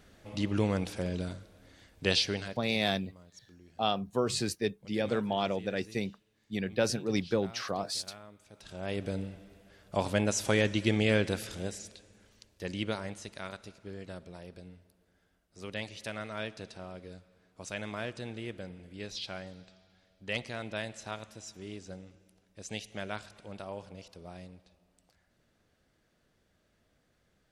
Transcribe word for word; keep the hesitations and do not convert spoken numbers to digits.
Die Blumenfelder der Schönheit plan um, versus the the other model that I think, you know, doesn't really build trust. Vertreiben, auch wenn das Feuer die Gemälde frisst, der Liebe einzigartig Bilder bleiben. So denke ich dann an alte Tage, aus einem alten Leben, wie es scheint. Denke an dein zartes Wesen, es nicht mehr lacht und auch nicht weint.